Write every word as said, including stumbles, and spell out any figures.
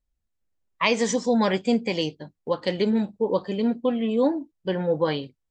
عايزة اشوفه مرتين تلاتة واكلمهم واكلمه كل يوم بالموبايل.